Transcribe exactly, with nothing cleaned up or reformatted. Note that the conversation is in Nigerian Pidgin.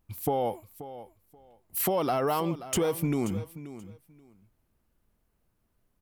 for fall around twelve noon.